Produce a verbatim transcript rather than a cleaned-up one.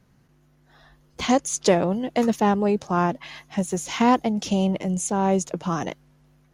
Ted's stone in the family plot has his hat and cane incised upon it.